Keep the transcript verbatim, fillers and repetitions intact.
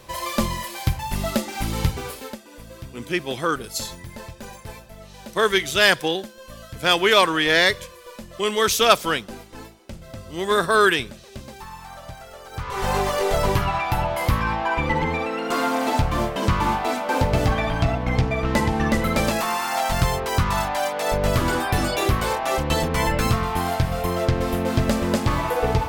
when people hurt us. Perfect example of how we ought to react when we're suffering, when we're hurting.